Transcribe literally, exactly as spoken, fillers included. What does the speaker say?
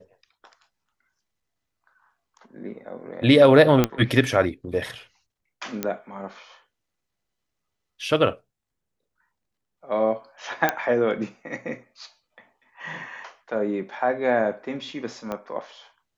ليه اوراق؟ ليه اوراق وما بيتكتبش عليه من الاخر. لا معرفش. الشجره. اه حلوة دي. طيب حاجة بتمشي بس ما بتقفش.